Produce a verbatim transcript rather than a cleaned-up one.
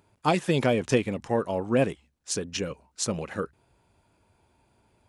"I think I have taken a part already," said Joe, somewhat hurt.